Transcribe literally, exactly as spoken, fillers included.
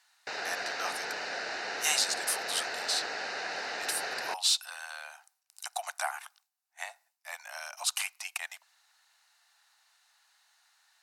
En toen dacht ik, jezus, dit voelt dus niks. Dit voelt als uh, een commentaar. Hè? En uh, als kritiek. En die